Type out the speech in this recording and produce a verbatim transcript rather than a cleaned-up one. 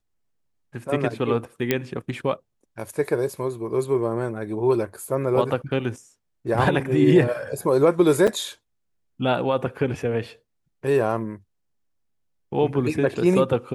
استنى تفتكرش ولا ما هجيب. تفتكرش؟ مفيش وقت. هفتكر اسمه، اصبر اصبر بامان هجيبهولك، استنى الواد وقتك اسمه. خلص. يا بقالك عمي دقيقة. آه، اسمه الواد بلوزيتش. لا، وقتك خلص يا باشا. ايه يا عم؟ هو ماكي- بولوسيتش بس ماكيني. وقتك